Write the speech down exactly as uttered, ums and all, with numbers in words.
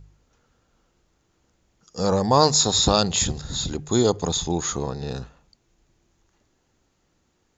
роман сасанчин слепые прослушивания